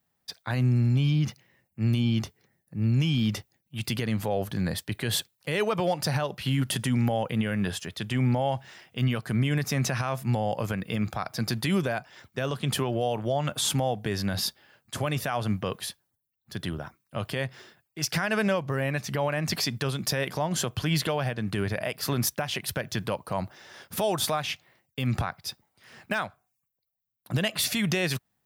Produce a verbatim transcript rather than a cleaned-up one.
I need, need, need you to get involved in this, because Aweber want to help you to do more in your industry, to do more in your community, and to have more of an impact. And to do that, they're looking to award one small business twenty thousand bucks to do that. Okay. It's kind of a no-brainer to go and enter because it doesn't take long. So please go ahead and do it at excellence-expected.com forward slash impact. Now, the next few days of